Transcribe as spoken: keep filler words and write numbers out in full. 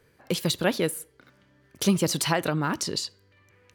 Ich verspreche es. Klingt ja total dramatisch.